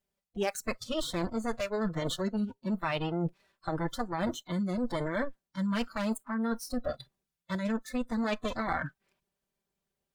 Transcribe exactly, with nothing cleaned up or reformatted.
The expectation is that they will eventually be inviting Hunger to lunch and then dinner, and my clients are not stupid, and I don't treat them like they are.